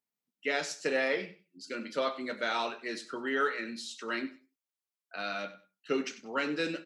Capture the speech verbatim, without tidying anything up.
guest today is going to be talking about his career in strength. Uh, Coach Brendan